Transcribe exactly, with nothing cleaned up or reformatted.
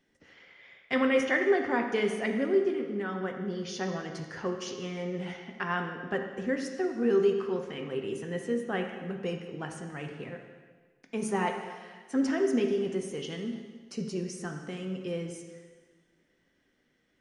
And when I started my practice, I really didn't know what niche I wanted to coach in. Um, but here's the really cool thing, ladies, and this is like the big lesson right here, is that sometimes making a decision to do something is